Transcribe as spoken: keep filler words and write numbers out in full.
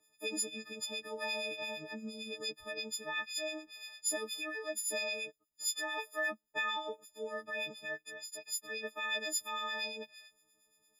Things that you can take away and immediately put into action. So here we say, strive for a balance, your brain characteristics, redefine as fine.